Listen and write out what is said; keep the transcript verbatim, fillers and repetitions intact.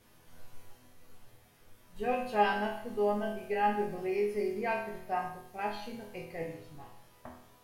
Georgiana fu donna di grande bellezza e di altrettanto fascino e carisma.